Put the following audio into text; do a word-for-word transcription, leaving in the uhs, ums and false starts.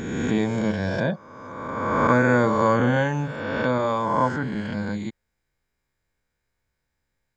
में है और गवर्नमेंट प्रॉफिट